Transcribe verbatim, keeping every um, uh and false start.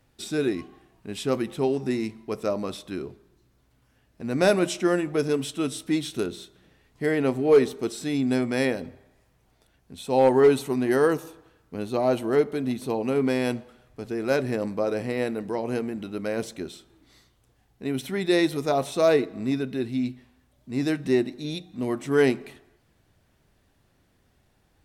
city, and it shall be told thee what thou must do. And the men which journeyed with him stood speechless, hearing a voice, but seeing no man. And Saul arose from the earth. When his eyes were opened, he saw no man, but they led him by the hand and brought him into Damascus. And he was three days without sight, and neither did he, neither did eat nor drink.